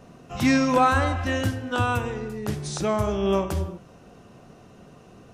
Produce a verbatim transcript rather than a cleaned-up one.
You wait the night so long.